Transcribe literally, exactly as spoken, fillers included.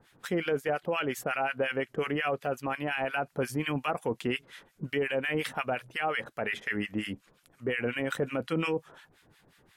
خې له زیاتوالي سره د وکټوريا او تازمانیا ایالت په ځینو برخو کې بیړنۍ خبرتیاوې خپرې شوې دي. بیړنۍ خدمتونو